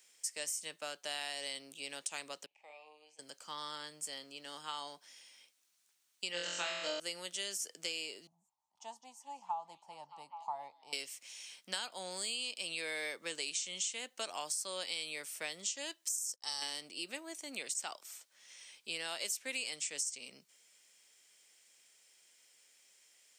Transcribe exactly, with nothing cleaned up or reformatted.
discussing about that, and, you know, talking about the pros and the cons, and, you know, how, you know, the five love languages, they, just basically how they play a big part if not only in your relationship, but also in your friendships, and even within yourself. You know, it's pretty interesting.